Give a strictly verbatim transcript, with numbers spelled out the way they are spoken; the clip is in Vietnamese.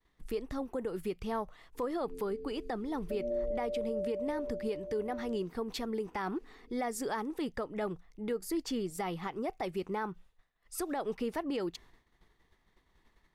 Viễn thông Quân đội Việt Theo phối hợp với Quỹ Tấm Lòng Việt, Đài Truyền hình Việt Nam thực hiện từ năm hai nghìn không trăm lẻ tám là dự án vì cộng đồng được duy trì dài hạn nhất tại Việt Nam. Xúc động khi phát biểu